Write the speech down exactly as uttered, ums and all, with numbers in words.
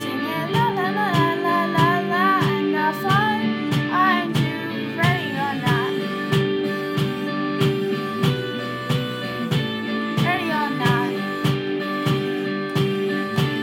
Singing la la la la la la, and have fun. Aren't you ready or not? Ready or not?